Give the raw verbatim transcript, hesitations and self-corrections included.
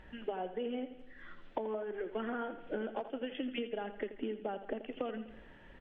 वाज़ेह है और वहाँ अपोजिशन भी इदराक करती है इस बात का कि फौरन